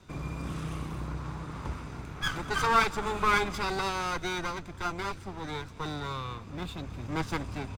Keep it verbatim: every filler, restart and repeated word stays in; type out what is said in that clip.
ته څه وایې چې موږ به انشاءالله دې دغه کې کامیاب شو په دې خپل میشن کې میشن کې